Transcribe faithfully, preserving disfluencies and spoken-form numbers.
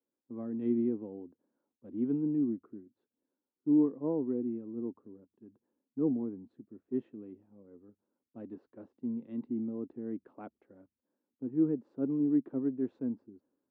of our Navy of old, but even the new recruits, who were already a little corrupted, no more than superficially, however, by disgusting anti-military claptrap, but who had suddenly recovered their senses,